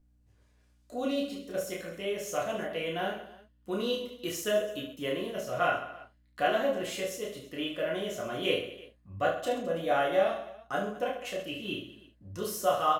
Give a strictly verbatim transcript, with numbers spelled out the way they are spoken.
कूलीचित्रस्य कृते सहनटेन पुनीत् इस्सर् इत्यनेन सह कलहदृश्यस्य चित्रीकरणे समये बच्चन् वर्याय अन्त्रक्षतिः दुस्सहा